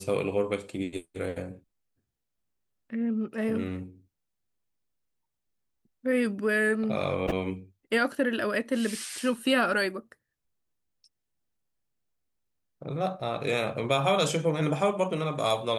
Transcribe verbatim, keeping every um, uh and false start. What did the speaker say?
سواء الغربة الكبيرة يعني. أم، ايوه. مم. طيب، و آم، ايه اكتر الاوقات اللي بتشوف فيها قرايبك؟ لا يعني بحاول اشوفهم، انا بحاول برضو ان انا ابقى افضل